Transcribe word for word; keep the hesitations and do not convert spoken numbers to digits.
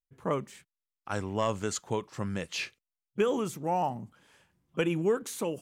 approach. I love this quote from Mitch. Bill is wrong, but he works so